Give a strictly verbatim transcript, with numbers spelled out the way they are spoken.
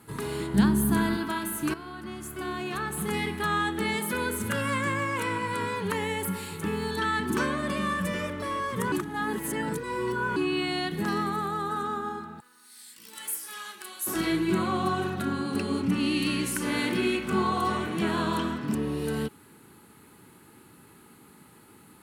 La salvación está ya cerca de sus fieles y la gloria habitará darse una tierra. Muéstranos, Señor, tu misericordia.